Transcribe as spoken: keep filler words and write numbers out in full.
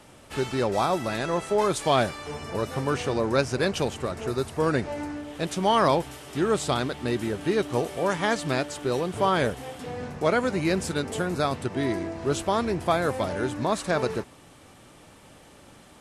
Could be a wildland or forest fire, or a commercial or residential structure that's burning. And tomorrow, your assignment may be a vehicle or hazmat spill and fire. Whatever the incident turns out to be, responding firefighters must have a